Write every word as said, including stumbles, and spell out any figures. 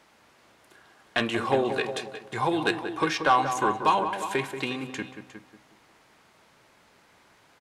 And you hold it. You hold it, push down for about fifteen to